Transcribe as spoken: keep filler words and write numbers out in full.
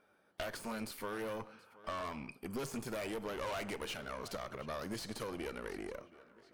excellence for real. Um, if you listen to that, you'll be like, oh, I get what Chanel was talking about. Like, this could totally be on the radio.